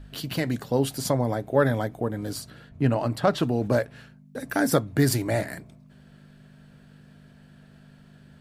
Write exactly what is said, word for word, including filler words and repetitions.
he can't be close to someone like Gordon. Like Gordon is, you know, untouchable, but that guy's a busy man.